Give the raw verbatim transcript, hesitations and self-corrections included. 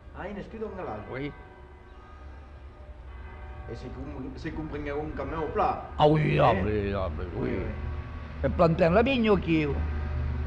Ah, ainda escrito en galal. Oui. Et c'est compris un camion au plat. Ah oui, ah oui, ah oui. Oui. Et planter la vigne qui